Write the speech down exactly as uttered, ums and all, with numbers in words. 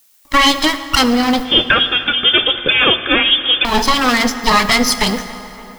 Private community, also known as Jordan Springs,